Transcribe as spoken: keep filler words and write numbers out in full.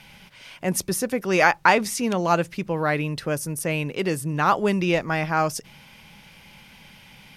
And specifically, I, I've seen a lot of people writing to us and saying, it is not windy at my house.